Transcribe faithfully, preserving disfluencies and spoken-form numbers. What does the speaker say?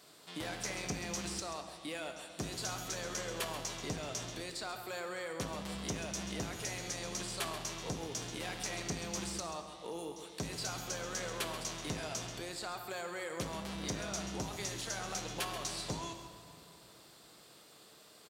Yeah, I came in with a saw, yeah. Bitch, I flare red raw, yeah. Bitch, I flare red raw, yeah. Yeah, I came in with a saw, ooh. Yeah, I came in with a saw, ooh. Bitch, I flare red raw, yeah. Bitch, I flare red raw, yeah. Walk in the trap like a boss.